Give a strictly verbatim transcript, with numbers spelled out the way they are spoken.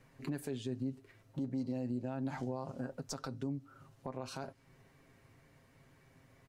نفس جديد لبلادنا نحو التقدم والرخاء.